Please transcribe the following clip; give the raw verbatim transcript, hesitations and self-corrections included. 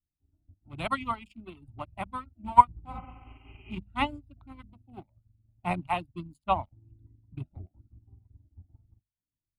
whatever your issue is, whatever your problem, it has occurred before and has been solved before.